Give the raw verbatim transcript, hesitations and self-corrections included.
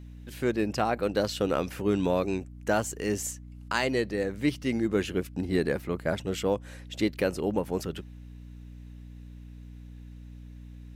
für den Tag und das schon am frühen Morgen. Das ist eine der wichtigen Überschriften hier der Flo Kerschner Show. Steht ganz oben auf unserer